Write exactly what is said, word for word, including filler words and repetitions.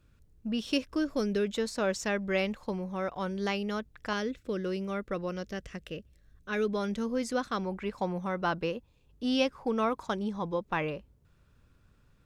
বিশেষকৈ সৌন্দৰ্য্যচৰ্চাৰ ব্ৰেণ্ডসমূহৰ অনলাইনত কাল্ট ফলোয়িঙৰ প্ৰৱণতা থাকে আৰু বন্ধ হৈ যোৱা সামগ্ৰীসমূহৰ বাবে ই এক সোণৰ খনি হ'ব পাৰে।